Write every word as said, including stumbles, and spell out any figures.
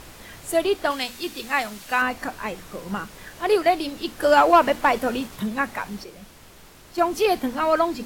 所以你当然一定爱用加较爱喝嘛。啊，你有咧啉一哥啊，我要拜托你糖啊含一下。将即个糖啊，我拢是